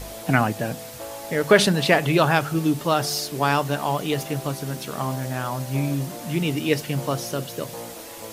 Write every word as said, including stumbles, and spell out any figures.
And I like that. Okay, a question in the chat: do y'all have Hulu Plus? While that all E S P N Plus events are on there now, do you do you need the E S P N Plus sub still?